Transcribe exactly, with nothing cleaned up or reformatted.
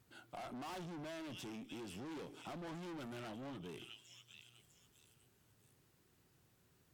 Uh, my humanity is real. I'm more human than I want to be.